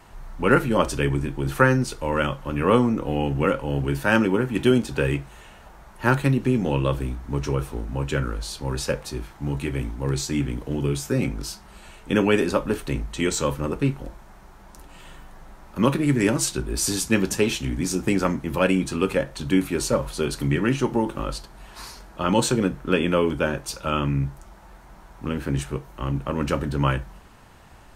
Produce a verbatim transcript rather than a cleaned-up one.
wherever you are today, with with friends or out on your own, or where, or with family, whatever you're doing today, how can you be more loving, more joyful, more generous, more receptive, more giving, more receiving, all those things in a way that is uplifting to yourself and other people? I'm not going to give you the answer to this. This is an invitation to you. These are the things I'm inviting you to look at, to do for yourself. So it's going to be a really short broadcast. I'm also going to let you know that, um, let me finish, I'm, I don't want to jump into my